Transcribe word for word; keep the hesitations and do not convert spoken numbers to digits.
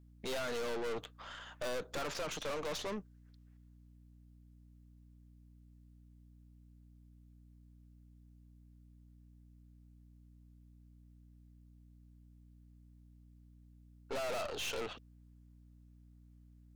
يعني اه برضه. آه، بتعرف تلعب شطرنج اصلا؟ لا لا، الش-